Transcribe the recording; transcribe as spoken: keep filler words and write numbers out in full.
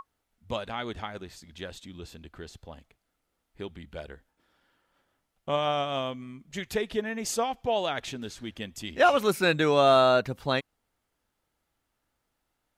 But I would highly suggest you listen to Chris Plank. He'll be better. Um, did you take in any softball action this weekend, T? Yeah, I was listening to uh, to Plank.